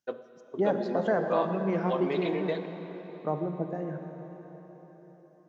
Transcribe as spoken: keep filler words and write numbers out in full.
जब खुद का यार बिजनेस पता है होगा प्रॉब्लम यहाँ और पे मेक क्या इन है, इंडिया। प्रॉब्लम पता है यहाँ